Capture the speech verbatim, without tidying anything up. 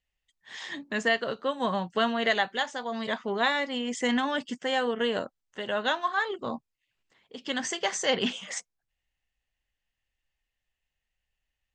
O sea, co- ¿cómo? Podemos ir a la plaza, podemos ir a jugar y dice, no, es que estoy aburrido, pero hagamos algo. Es que no sé qué hacer.